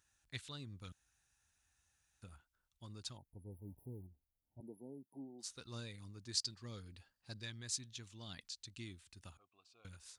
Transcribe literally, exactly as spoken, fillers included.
A flame burner on the top of every tree, and the very pools that lay on the distant road had their message of light to give to the hopeless earth.